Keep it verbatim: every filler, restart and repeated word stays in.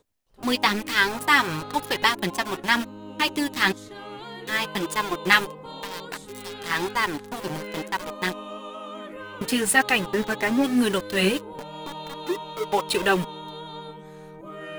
mười tám tháng giảm không phẩy ba phần trăm một năm, hai mươi tư tháng hai phần trăm một năm, ba mươi sáu tháng giảm không phẩy một phần trăm một năm. Trừ gia cảnh đối với cá nhân người nộp thuế một triệu đồng.